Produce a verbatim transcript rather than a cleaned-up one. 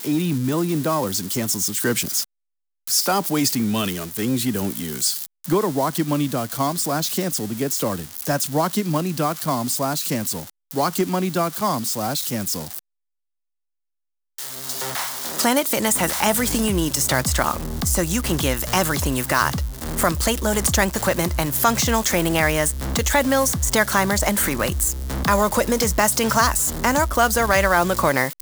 eighty million dollars in canceled subscriptions. Stop wasting money on things you don't use. Go to rocketmoney.com slash cancel to get started. That's rocketmoney.com slash cancel. rocketmoney.com slash cancel. Planet Fitness has everything you need to start strong, so you can give everything you've got. From plate-loaded strength equipment and functional training areas to treadmills, stair climbers, and free weights. Our equipment is best in class, and our clubs are right around the corner.